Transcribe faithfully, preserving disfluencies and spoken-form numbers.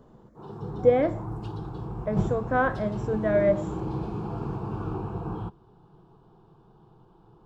Dev Ashoka and Sundaresh.